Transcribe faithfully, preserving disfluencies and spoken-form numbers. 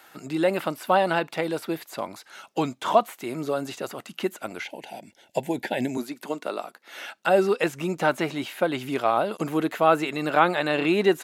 Die Länge von zweieinhalb Taylor Swift-Songs. Und trotzdem sollen sich das auch die Kids angeschaut haben, obwohl keine Musik drunter lag. Also es ging tatsächlich völlig viral und wurde quasi in den Rang einer Rede